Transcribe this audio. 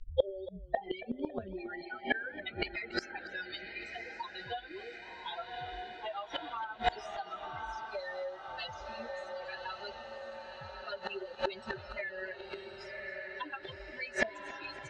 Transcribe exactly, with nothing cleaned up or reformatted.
old bedding when we were younger. I think I just have so many things I wanted them. I don't know. I also have just some scared bed sheets. Like I have like fuzzy like winter pair. I have like three sets of sheets.